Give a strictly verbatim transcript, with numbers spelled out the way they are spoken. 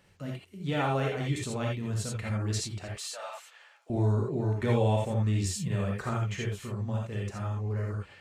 like, yeah, like I used to like doing some kind of risky type stuff, or or go off on these, you know, like climbing trips for a month at a time or whatever.